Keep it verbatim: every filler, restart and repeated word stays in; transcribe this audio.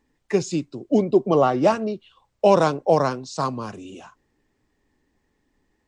ke situ untuk melayani orang-orang Samaria.